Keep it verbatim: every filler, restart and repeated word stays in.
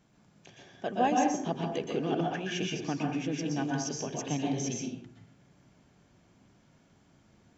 But why is the public that could not appreciate his contributions enough to support his candidacy?